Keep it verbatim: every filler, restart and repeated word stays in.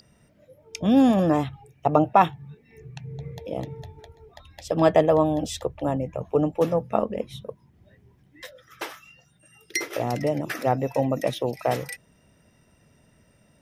Hmm, tabang pa. Yan. Sa mga dalawang scoop nga nito. Punong-puno pa, oh, guys. So, grabe, no? Grabe kung mag-asukal.